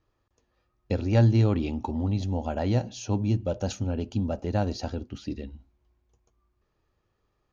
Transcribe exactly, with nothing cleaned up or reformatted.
Herrialde horien komunismo garaia Sobiet Batasunarekin batera desagertu ziren.